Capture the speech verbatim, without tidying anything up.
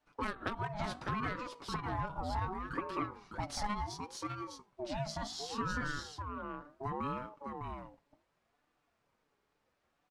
I, I would just pray that just so, so real quick. It says, it says, Jesus, Jesus, let me, let me.